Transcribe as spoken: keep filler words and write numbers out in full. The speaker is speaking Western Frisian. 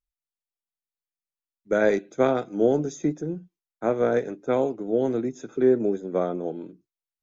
By twa moarnbesiten hawwe wy in tal gewoane lytse flearmûzen waarnommen.